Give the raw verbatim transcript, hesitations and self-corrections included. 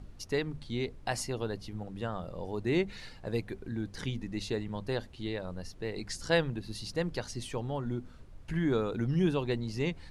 système qui est assez relativement bien rodé, avec le tri des déchets alimentaires qui est un aspect extrême de ce système, car c'est sûrement le, plus, euh, le mieux organisé